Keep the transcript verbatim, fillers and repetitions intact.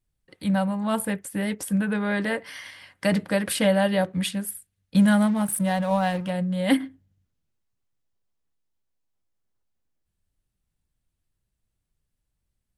İnanılmaz hepsi. Hepsinde de böyle garip garip şeyler yapmışız. İnanamazsın yani o ergenliğe.